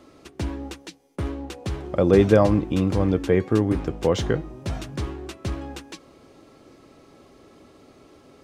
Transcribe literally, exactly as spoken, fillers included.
I lay down ink on the paper with the Posca.